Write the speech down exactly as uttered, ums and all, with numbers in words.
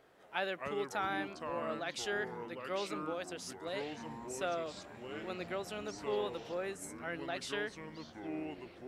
either pool time or a lecture. The girls and boys are split. So when the girls are in the pool, the boys are in lecture.